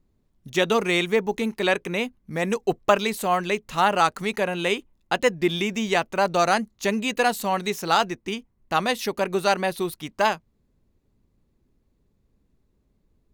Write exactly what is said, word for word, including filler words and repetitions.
ਜਦੋਂ railway booking clerk ਨੇ ਮੈਨੂੰ ਉੱਪਰਲੀ ਸੌਣ ਲਈ ਥਾਂ ਰਾਖਵੀਂ ਕਰਨ ਲਈ ਅਤੇ ਦਿੱਲੀ ਦੀ ਯਾਤਰਾ ਦੌਰਾਨ ਚੰਗੀ ਤਰ੍ਹਾਂ ਸੌਣ ਦੀ ਸਲਾਹ ਦਿੱਤੀ ਤਾਂ ਮੈਂ ਸ਼ੁਕਰਗੁਜ਼ਾਰ ਮਹਿਸੂਸ ਕੀਤਾ।